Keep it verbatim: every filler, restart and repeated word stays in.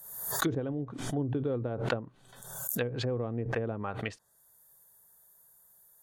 kysele mun, mun tytöltä, että seuraan niiden elämää, että mistä